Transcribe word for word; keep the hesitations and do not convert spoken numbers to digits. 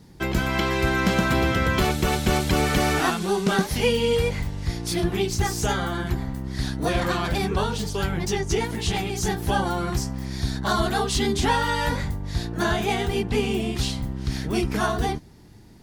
move my feet to reach the sun, where our emotions blur into different shapes and forms. On Ocean Drive, Miami Beach, we call it